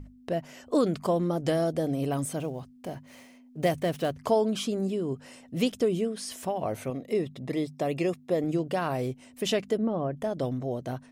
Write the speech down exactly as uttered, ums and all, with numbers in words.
undkomma döden i Lanzarote. Detta efter att Kong Xinyu, Victor Yus far från utbrytargruppen Yugai, försökte mörda de båda